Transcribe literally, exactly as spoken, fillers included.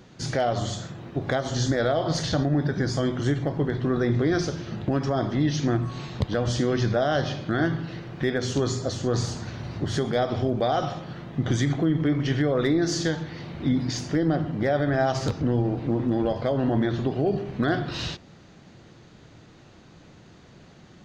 casos, o caso de Esmeraldas, que chamou muita atenção, inclusive com a cobertura da imprensa, onde uma vítima, já um senhor de idade, né, teve as suas, as suas, o seu gado roubado, inclusive com emprego de violência e extrema grave ameaça no, no, no local, no momento do roubo, né?